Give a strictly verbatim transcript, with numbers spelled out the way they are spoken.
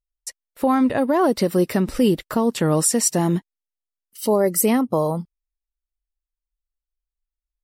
formed a relatively complete cultural system. For example,